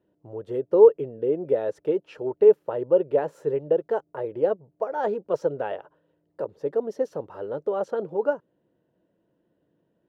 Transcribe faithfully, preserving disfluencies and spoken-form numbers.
मुझे तो इंडेन गैस के छोटे फाइबर गैस सिलेंडर का आइडिया बड़ा ही पसंद आया। कम से कम इसे संभालना तो आसान होगा।